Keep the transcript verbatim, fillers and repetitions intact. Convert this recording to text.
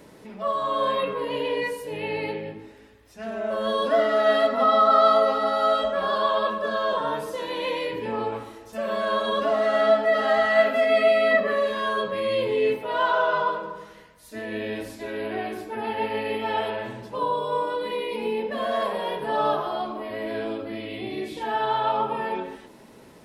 I listen, tell them all about the Savior, tell them that He will be found. Sisters, pray, and holy men will be showered.